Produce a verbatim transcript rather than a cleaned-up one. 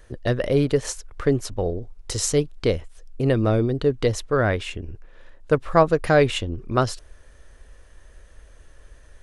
of Edith's principle to seek death in a moment of desperation, the provocation must